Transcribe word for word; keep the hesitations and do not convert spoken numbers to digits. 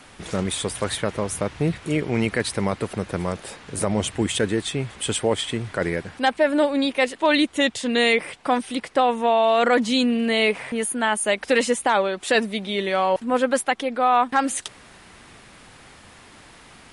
na Mistrzostwach Świata ostatnich i unikać tematów na temat za mąż pójścia dzieci, przyszłości, kariery. Na pewno unikać politycznych, konfliktowo-rodzinnych niesnasek, które się stały przed Wigilią. Może bez takiego chamskiego